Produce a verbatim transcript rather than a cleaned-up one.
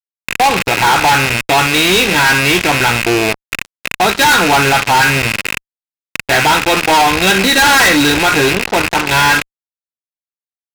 ต้องสถาบันตอนนี้งานนี้กำลังบูมเขาจ้างวันละพันแต่บางคนบอกเงินที่ได้หรือมาถึงคนทำงาน